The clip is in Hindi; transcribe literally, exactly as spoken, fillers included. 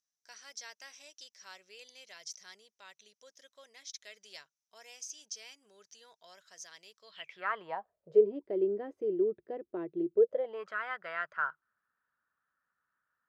कहा जाता है कि खारवेल ने राजधानी पाटलिपुत्र को नष्ट कर दिया और ऐसी जैन मूर्तियों और खजाने को हथिया लिया जिन्हें कलिंगा से लूटकर पाटलिपुत्र ले जाया गया था।